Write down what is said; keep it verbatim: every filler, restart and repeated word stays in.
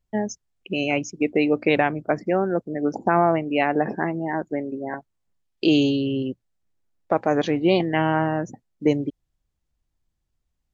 que ahí sí que te digo que era mi pasión, lo que me gustaba, vendía lasañas, vendía eh, papas rellenas, vendía